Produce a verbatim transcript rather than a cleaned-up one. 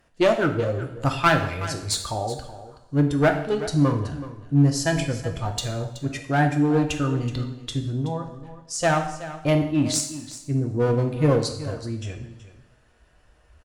The other road, the highway as it was called, led directly to Mona, in the center of the plateau, which gradually terminated to the north, south, and east in the rolling hills of that region.